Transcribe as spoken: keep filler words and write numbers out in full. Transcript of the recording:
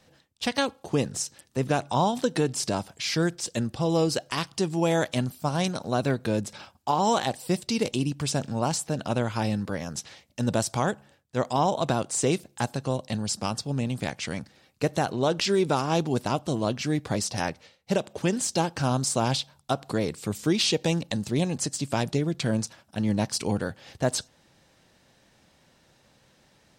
Check out Quince. They've got all the good stuff, shirts and polos, activewear, and fine leather goods, all at fifty to eighty percent less than other high-end brands. And the best part? They're all about safe, ethical, and responsible manufacturing. Get that luxury vibe without the luxury price tag. Hit up quince.com slash upgrade for free shipping and three sixty-five day returns on your next order. That's